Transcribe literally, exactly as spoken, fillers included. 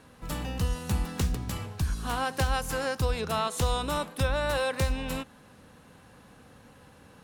Атасы тойға сонып төрін